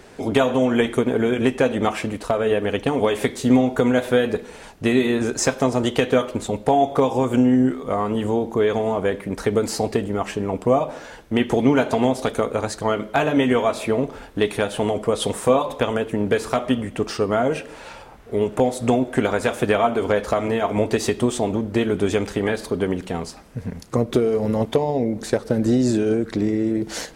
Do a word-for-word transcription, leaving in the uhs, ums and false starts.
Regardons l'état du marché du travail américain. On voit effectivement, comme la Fed, des, certains indicateurs qui ne sont pas encore revenus à un niveau cohérent avec une très bonne santé du marché de l'emploi. Mais pour nous, la tendance reste quand même à l'amélioration. Les créations d'emplois sont fortes, permettent une baisse rapide du taux de chômage. On pense donc que la Réserve fédérale devrait être amenée à remonter ses taux sans doute dès le deuxième trimestre deux mille quinze. Quand euh, on entend ou que certains disent euh, que les